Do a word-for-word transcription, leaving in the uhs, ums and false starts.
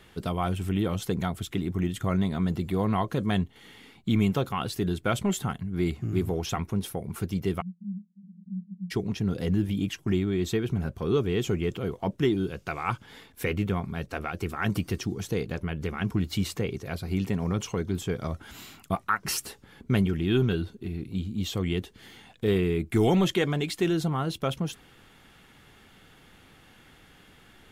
Der var jo selvfølgelig også dengang forskellige politiske holdninger, men det gjorde nok, at man i mindre grad stillede spørgsmålstegn ved, mm. ved vores samfundsform, fordi det var til noget andet, vi ikke skulle leve i. Selv hvis man havde prøvet at være i Sovjet og jo oplevet, at der var fattigdom, at der var, det var en diktaturstat, at man, det var en politistat, altså hele den undertrykkelse og, og angst, man jo levede med øh, i, i Sovjet, øh, gjorde måske, at man ikke stillede så meget spørgsmål.